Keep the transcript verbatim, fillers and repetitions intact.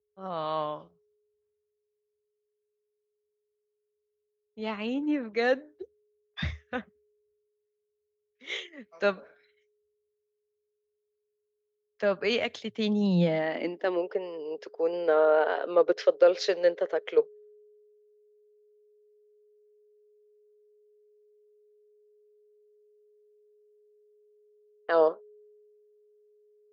آه. يا عيني بجد! طب طب إيه أكل تاني أنت ممكن تكون ما بتفضّلش إن أنت تاكله؟ آه.